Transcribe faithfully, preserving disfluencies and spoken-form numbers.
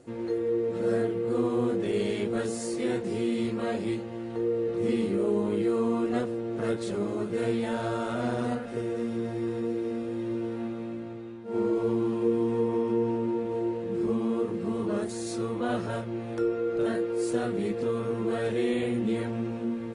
भर्गो देवस्य धीमहि धियो यो नः प्रचोदयात्। ॐ भूर्भुवः सुवः तत्सवितुर्वरेण्यम्